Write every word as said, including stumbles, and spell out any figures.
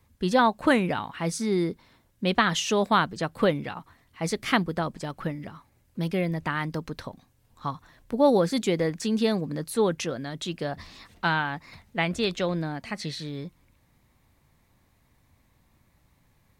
比较困扰，还是没办法说话比较困扰，还是看不到比较困扰？每个人的答案都不同。好，不过我是觉得今天我们的作者呢，这个啊、呃、蓝介洲呢，他其实